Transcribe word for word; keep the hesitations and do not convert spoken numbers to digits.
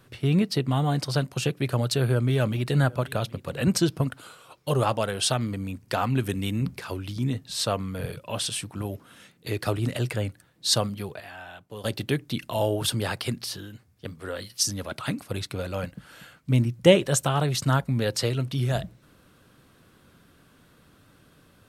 penge til et meget, meget interessant projekt, vi kommer til at høre mere om, ikke i den her podcast, men på et andet tidspunkt. Og du arbejder jo sammen med min gamle veninde, Karoline, som øh, også er psykolog, øh, Karoline Algren, som jo er både rigtig dygtig, og som jeg har kendt siden, jamen, siden jeg var dreng, for det ikke skal være løgn. Men i dag, der starter vi snakken med at tale om de her